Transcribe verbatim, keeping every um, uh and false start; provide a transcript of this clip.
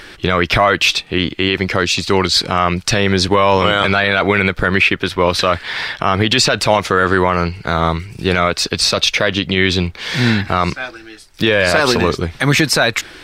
you know, he coached. He, he even coached his daughter's um, team as well, and, wow. and they ended up winning the premiership as well. So um, he just had time for everyone, and um, you know, it's it's such tragic news, and mm. um, sadly missed. Yeah, Sadly absolutely. Missed. And we should say